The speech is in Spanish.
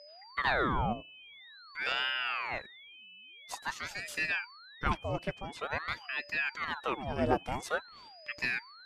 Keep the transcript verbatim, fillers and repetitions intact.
Supongo que funciona. Adelante.